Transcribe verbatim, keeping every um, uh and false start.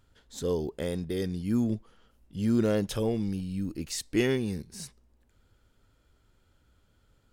So, and then you, you done told me you experienced